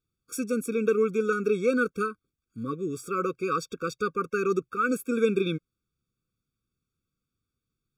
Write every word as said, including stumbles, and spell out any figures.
Oxygen cylinder ಉಳ್ದಿಲ್ಲ ಅಂದ್ರೆ ಏನರ್ಥ? ಮಗು ಉಸಿರಾಡೋಕೆ ಅಷ್ಟು ಕಷ್ಟ ಪಡ್ತಾ ಇರೋದು ಕಾಣಿಸ್ತಿಲ್ವೇನ್ರಿ ನಿಮ್?